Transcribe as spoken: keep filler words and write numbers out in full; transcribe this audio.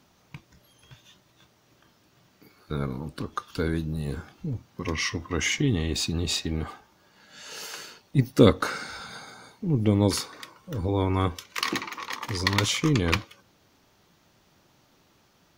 Наверное, вот так как-то виднее. Ну, прошу прощения, если не сильно. Итак, ну, для нас главное значение